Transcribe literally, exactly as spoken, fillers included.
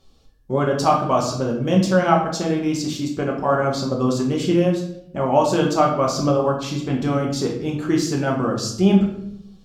We're going to talk about some of the mentoring opportunities that she's been a part of, some of those initiatives, and we're also going to talk about some of the work she's been doing to increase the number of STEAM